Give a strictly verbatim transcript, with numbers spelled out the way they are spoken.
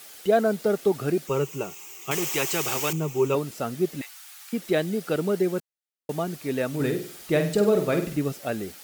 त्यानंतर तो घरी परतला आणि त्याच्या भावांना बोलावून सांगितले की त्यांनी कर्मदेवतेचा अपमान केल्यामुळे त्यांच्यावर वाईट दिवस आले.